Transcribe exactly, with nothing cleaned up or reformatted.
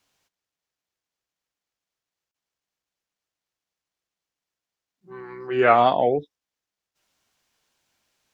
Hm, ja, auch.